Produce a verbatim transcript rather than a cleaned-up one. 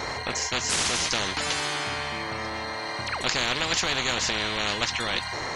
That's, that's, that's dumb. Okay, I don't know which way to go, so uh, left or right.